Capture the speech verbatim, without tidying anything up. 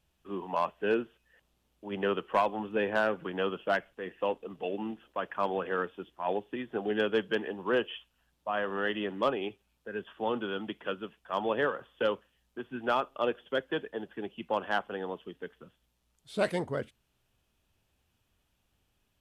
who Hamas is. We know the problems they have. We know the fact that they felt emboldened by Kamala Harris's policies, and we know they've been enriched by Iranian money that has flown to them because of Kamala Harris. So this is not unexpected, and it's going to keep on happening unless we fix this. Second question.